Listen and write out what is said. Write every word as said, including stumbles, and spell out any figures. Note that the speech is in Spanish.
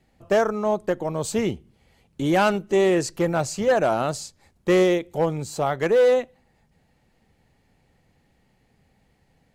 Eterno te conocí, y antes que nacieras te consagré